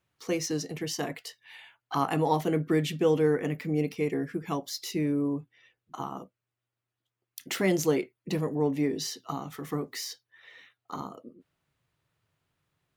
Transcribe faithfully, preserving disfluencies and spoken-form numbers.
places intersect. Uh, I'm often a bridge builder and a communicator who helps to uh, translate different worldviews uh, for folks. Uh,